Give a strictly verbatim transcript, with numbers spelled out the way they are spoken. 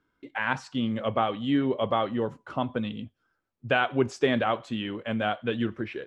asking about you, about your company, that would stand out to you and that, that you'd appreciate?